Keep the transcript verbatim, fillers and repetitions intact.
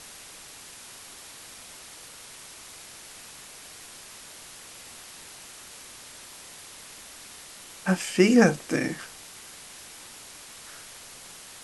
Ah, fíjate.